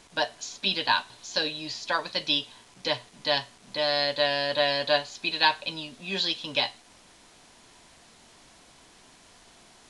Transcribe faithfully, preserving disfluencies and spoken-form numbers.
but speed it up. So you start with a D, D, D, D, D, D, D, speed it up, and you usually can get